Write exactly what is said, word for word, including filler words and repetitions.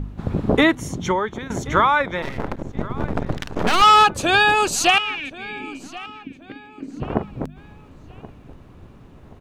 It's George's Drive-In. Not too sad.